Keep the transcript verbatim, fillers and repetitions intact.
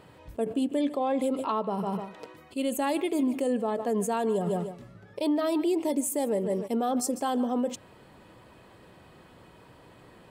but people called him Abba. He resided in Kilwa, Tanzania. In nineteen thirty-seven, Imam Sultan Muhammad